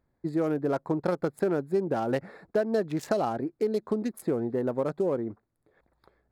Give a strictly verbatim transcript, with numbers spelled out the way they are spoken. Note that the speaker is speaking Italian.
decisione della contrattazione aziendale danneggia i salari e le condizioni dei lavoratori.